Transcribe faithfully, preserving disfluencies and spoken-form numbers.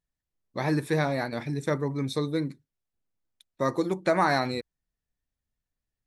واحل فيها يعني واحل فيها بروبلم سولفنج. فكله اجتمع يعني.